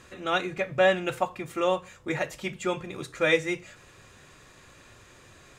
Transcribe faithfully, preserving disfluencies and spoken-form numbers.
At night, we kept burning the fucking floor. We had to keep jumping. It was crazy.